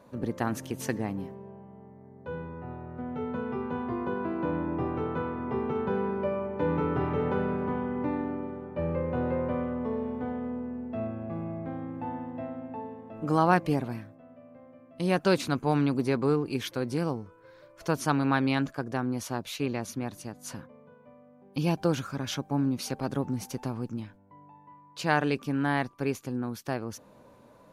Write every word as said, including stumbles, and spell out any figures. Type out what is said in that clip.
британские цыгане. Глава первая. Я точно помню, где был и что делал в тот самый момент, когда мне сообщили о смерти отца. Я тоже хорошо помню все подробности того дня. Чарли Киннайрт пристально уставился